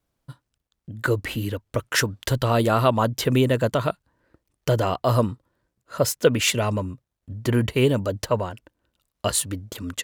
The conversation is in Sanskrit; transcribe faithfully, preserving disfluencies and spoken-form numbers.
गभीरप्रक्षुब्धतायाः माध्यमेन गतः तदा अहं हस्तविश्रामं दृढेन बद्धवान्, अस्विद्यं च।